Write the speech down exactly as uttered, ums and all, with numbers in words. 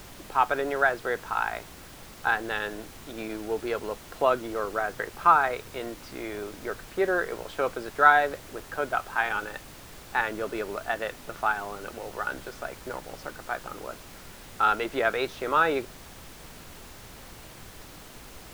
pop it in your Raspberry Pi, and then you will be able to plug your Raspberry Pi into your computer. It will show up as a drive with code.py on it, and you'll be able to edit the file, and it will run just like normal CircuitPython would. Um, if you have H D M I, you